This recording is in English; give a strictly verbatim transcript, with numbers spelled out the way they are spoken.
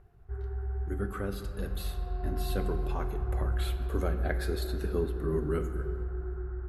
Rivercrest, Ips, and several pocket parks provide access to the Hillsborough River.